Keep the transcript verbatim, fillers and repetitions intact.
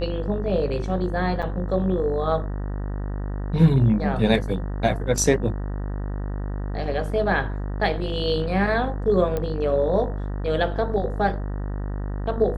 Mình không thể để cho design làm không công được. Ừm, Nhỉ? thế này phải lại phải các sếp rồi. Lại phải các sếp à? Tại vì nhá, thường thì nhớ nhớ làm các bộ phận các bộ